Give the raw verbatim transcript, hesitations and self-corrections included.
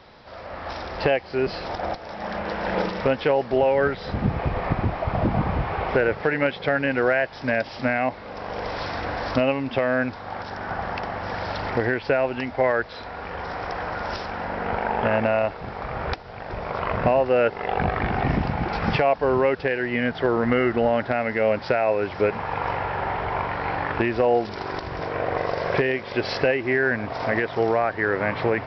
Texas. Bunch of old blowers that have pretty much turned into rat's nests now. None of them turn. We're here salvaging parts. And uh, all the chopper rotator units were removed a long time ago and salvaged, but these old pigs just stay here, and I guess we'll rot here eventually.